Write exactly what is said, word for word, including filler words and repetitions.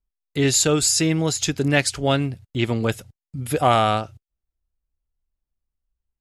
is so seamless to the next one, even with uh,